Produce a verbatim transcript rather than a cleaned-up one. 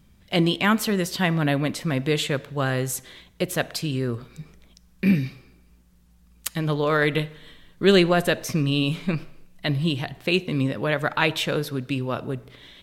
And the answer this time when I went to my bishop was, it's up to you. And the Lord really was up to me, and he had faith in me that whatever I chose would be what would